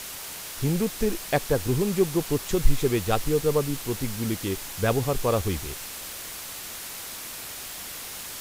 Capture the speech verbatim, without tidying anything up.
হিন্দুত্বের একটা গ্রহণযোগ্য প্রচ্ছদ হিসেবে জাতীয়তাবাদী প্রতীকগুলিকে ব্যবহার করা হইবে।